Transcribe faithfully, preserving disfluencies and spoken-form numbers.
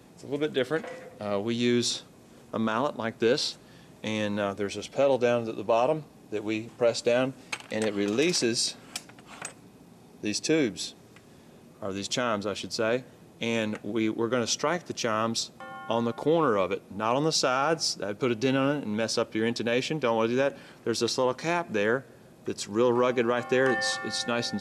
It's a little bit different. Uh, we use a mallet like this, and uh, there's this pedal down at the bottom that we press down, and it releases these tubes, or these chimes I should say, and we, we're going to strike the chimes on the corner of it, not on the sides. That'd put a dent on it and mess up your intonation. Don't want to do that. There's this little cap there that's real rugged right there. It's, it's nice and